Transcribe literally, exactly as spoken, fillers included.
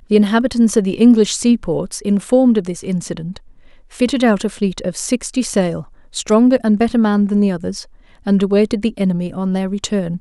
The inhabitants of the English seaports, informed of this incident, fitted out a fleet of sixty sail, stronger and better manned than the others, and awaited the enemy on their return.